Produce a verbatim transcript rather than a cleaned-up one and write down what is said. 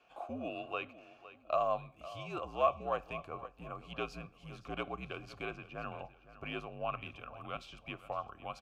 cool. Like, um, he a lot more, I think, of, you know, he doesn't, he's good at what he does. He's good as a general, but he doesn't want to be a general. He wants to just be a farmer. He wants